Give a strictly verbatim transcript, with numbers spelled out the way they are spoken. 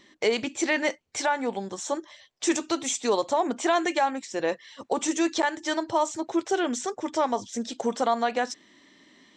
e, bir treni, tren yolundasın. Çocuk da düştü yola, tamam mı? Tren de gelmek üzere. O çocuğu kendi canın pahasına kurtarır mısın? Kurtarmaz mısın? Ki kurtaranlar gerçekten